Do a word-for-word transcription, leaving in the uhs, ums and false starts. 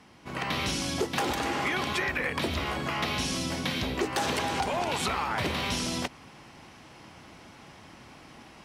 You did it! Bullseye!